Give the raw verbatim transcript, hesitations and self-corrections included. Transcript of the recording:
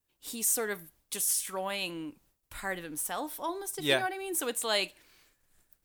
he's sort of destroying part of himself almost, if yeah. you know what I mean. So it's like,